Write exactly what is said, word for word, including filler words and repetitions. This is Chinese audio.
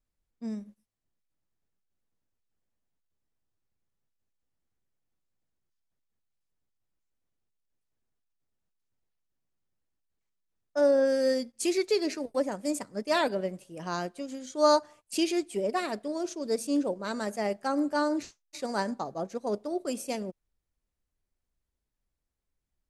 嗯呃，其实这个是我想分享的第二个问题哈，就是说，其实绝大多数的新手妈妈在刚刚生完宝宝之后都会陷入。